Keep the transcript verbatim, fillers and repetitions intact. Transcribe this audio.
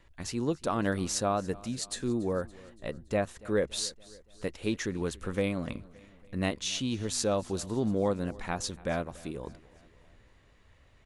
As he looked on her, he saw that these two were at death grips, that hatred was prevailing, and that she herself was little more than a passive battlefield.